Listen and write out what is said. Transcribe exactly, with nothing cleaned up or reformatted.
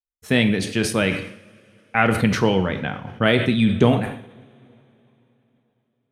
thing that's just like out of control right now, right? That you don't